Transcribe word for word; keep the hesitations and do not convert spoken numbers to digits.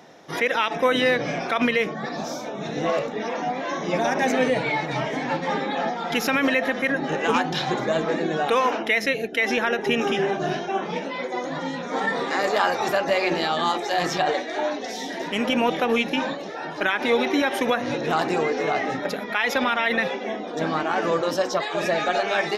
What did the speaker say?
फिर आपको ये कब मिले? दस बजे। किस समय मिले थे फिर? तो कैसे कैसी हालत थी इनकी? ऐसी हालत थी सर, देखे नहीं होगा आपसे, ऐसी हालत। इनकी मौत कब हुई थी? रात ही हो गई थी या अब सुबह? रात ही हो गई थी, रात। अच्छा, काय से मारा इन्हें? जो मारा रोडों से, चप्पू से, गर्दन काट दी,